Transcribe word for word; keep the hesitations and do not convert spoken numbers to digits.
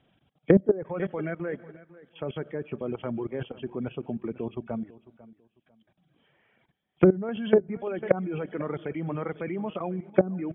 Este dejó de ponerle salsa ketchup a las hamburguesas y con eso completó su cambio. Pero no es ese tipo de cambios al que nos referimos, nos referimos a un cambio,